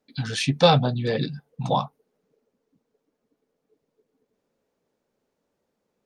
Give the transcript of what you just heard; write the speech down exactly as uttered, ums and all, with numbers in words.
Je suis pas Manuel, moi.